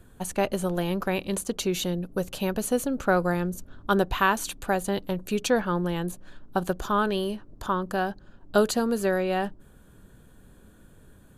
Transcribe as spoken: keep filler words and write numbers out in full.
Nebraska is a land-grant institution with campuses and programs on the past, present, and future homelands of the Pawnee, Ponca, Otoe, Missouri,